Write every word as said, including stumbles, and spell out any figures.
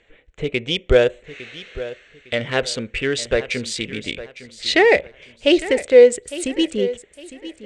Take a deep breath, and have some pure spectrum C B D. Sure. Hey, sisters, C B D.